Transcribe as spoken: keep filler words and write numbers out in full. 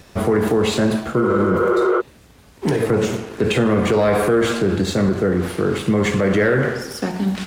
forty-four cents per unit for the term of July first to December thirty-first. Motion by Jared. Second.